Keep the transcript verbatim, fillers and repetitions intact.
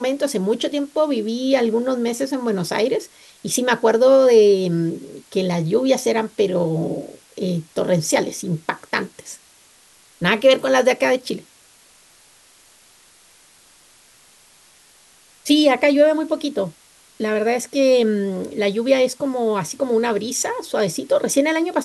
momento, hace mucho tiempo, viví algunos meses en Buenos Aires y sí me acuerdo de mm, que las lluvias eran, pero eh, torrenciales, impactantes. Nada que ver con las de acá de Chile. Sí, acá llueve muy poquito. La verdad es que mm, la lluvia es como así como una brisa, suavecito. Recién el año